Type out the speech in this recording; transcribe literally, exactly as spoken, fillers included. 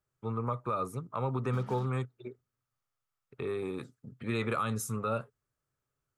bulundurmak lazım. Ama bu demek olmuyor ki e, birebir aynısını da